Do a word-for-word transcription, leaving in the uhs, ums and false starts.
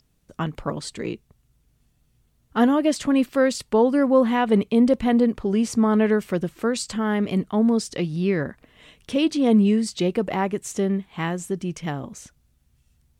on Pearl Street. On August twenty-first, Boulder will have an independent police monitor for the first time in almost a year. K G N U's Jacob Agatston has the details.